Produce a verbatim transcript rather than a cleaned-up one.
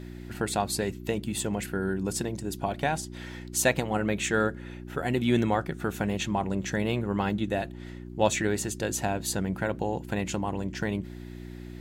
First off, say thank you so much for listening to this podcast. Second, want to make sure for any of you in the market for financial modeling training, remind you that Wall Street Oasis does have some incredible financial modeling training